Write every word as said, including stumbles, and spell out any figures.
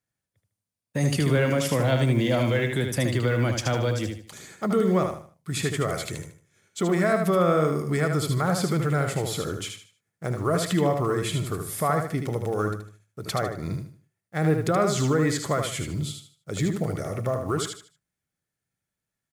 Thank you very much for having me. I'm very good. Thank you very much. How about you? I'm doing well. Appreciate you asking. So we have uh, we have this massive international search and rescue operation for five people aboard the Titan, and it does raise questions, as you point out, about risk.